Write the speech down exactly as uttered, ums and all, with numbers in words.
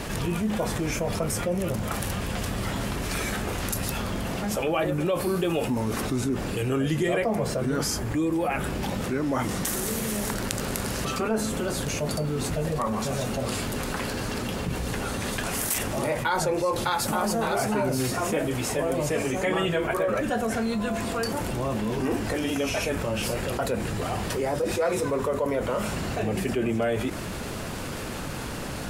J'ai vu parce que je suis en train de scanner là. sama waa ji du noppalu de moom. moom toujours. mais noonu liggéey rek. dóor waar. vraiment. je te laisse je te laisse je suis en train de scanner. mais as ngoog as as as. sedd bi sedd bi sedd bi kañ la ñuy dem Athènes. tu attends cinq minutes de plus pour les gens. waaw waaw. kañ la ñuy dem Athènes. Athènes waaw. yaa ngi yaa ngi si bon combien de temps. man fi mu toll nii maa ngi fi.